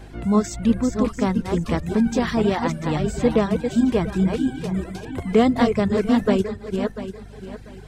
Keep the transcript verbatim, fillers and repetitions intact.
M O S dibutuhkan tingkat pencahayaan yang sedang hingga tinggi, dan akan lebih baik